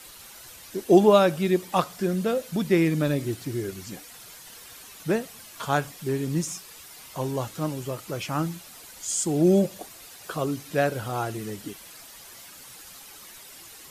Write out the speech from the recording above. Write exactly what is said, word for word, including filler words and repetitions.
oluğa girip aktığında bu değirmene getiriyor bizi. Ve kalplerimiz Allah'tan uzaklaşan soğuk kalpler haline geliyor.